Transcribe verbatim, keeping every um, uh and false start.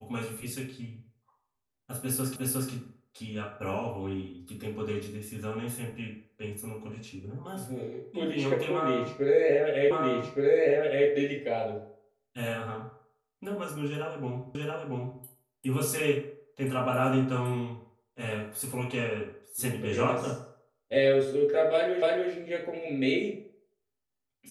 pouco mais difícil é que as pessoas, pessoas que, que aprovam e que têm poder de decisão nem sempre pensam no coletivo, né? Mas, Uhum. enfim, é Política um é tema... político, né? É, é político, né? É, é delicado. É, aham. Não, mas no geral é bom. No geral é bom. E você tem trabalhado, então... é, você falou que é C N P J? É, eu, sou- eu trabalho, trabalho hoje em dia como M E I,